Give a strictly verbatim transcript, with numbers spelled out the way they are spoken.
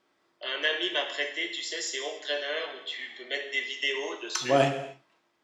Un ami m'a prêté, tu sais, ces home trainers où tu peux mettre des vidéos dessus. Ouais.